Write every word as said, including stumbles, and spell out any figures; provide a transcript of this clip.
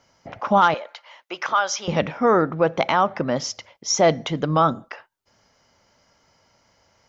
quiet, because he had heard what the alchemist said to the monk.